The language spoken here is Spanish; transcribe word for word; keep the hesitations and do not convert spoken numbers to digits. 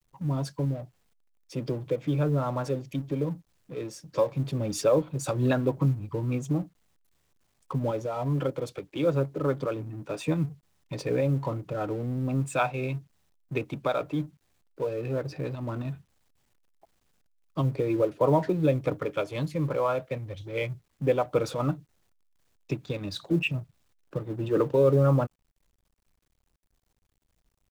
más como, si tú te fijas, nada más el título es Talking to Myself, es hablando conmigo mismo, como esa retrospectiva, esa retroalimentación, ese de encontrar un mensaje de ti para ti, puede verse de esa manera. Aunque de igual forma, pues la interpretación siempre va a depender de, de la persona, de quien escucha, porque yo lo puedo ver de una manera.